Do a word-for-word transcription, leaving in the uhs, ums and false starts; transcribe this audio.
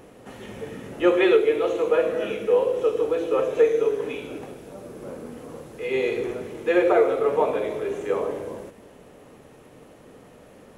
Io credo che il nostro partito, sotto questo aspetto qui, eh, deve fare una profonda riflessione.